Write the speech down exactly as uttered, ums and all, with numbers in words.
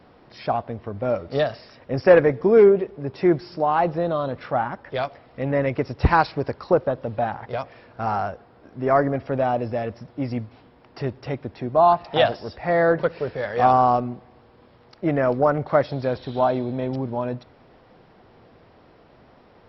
shopping for boats. Yes. Instead of it glued, the tube slides in on a track. Yep. And then it gets attached with a clip at the back. Yep. Uh, the argument for that is that it's easy to take the tube off, have yes. it repaired. Quick repair, yeah. Um, you know, one question as to why you would maybe would want to